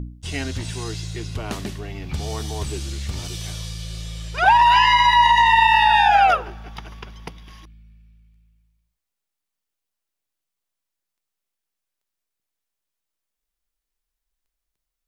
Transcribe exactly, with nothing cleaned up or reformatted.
Canopy Tours is bound to bring in more and more visitors from out of town.